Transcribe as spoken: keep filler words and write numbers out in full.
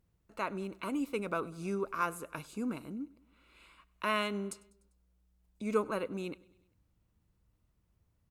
that mean anything about you as a human, and you don't let it mean